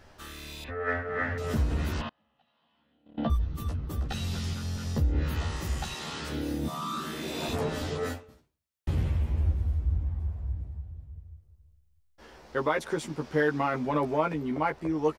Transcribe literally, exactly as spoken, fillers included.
Everybody, it's Chris from Prepared Mind one oh one, and you might be looking